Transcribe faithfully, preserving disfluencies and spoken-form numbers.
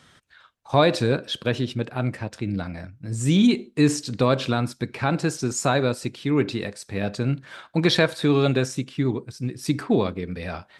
Heute spreche ich mit Ann-Kathrin Lange. Sie ist Deutschlands bekannteste Cybersecurity-Expertin und Geschäftsführerin der Secure, Secure GmbH.